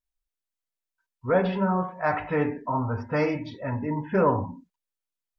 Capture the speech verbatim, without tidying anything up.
Reginald acted on the stage and in film.